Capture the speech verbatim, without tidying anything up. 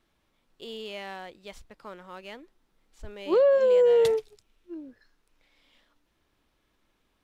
är Jesper Konhagen som är Woo! ledare.